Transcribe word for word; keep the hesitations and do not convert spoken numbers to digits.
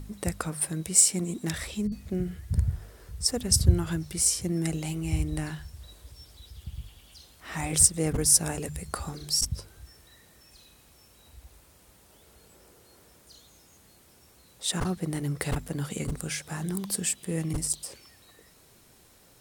der Kopf ein bisschen nach hinten, sodass du noch ein bisschen mehr Länge in der Halswirbelsäule bekommst. Schau, ob in deinem Körper noch irgendwo Spannung zu spüren ist.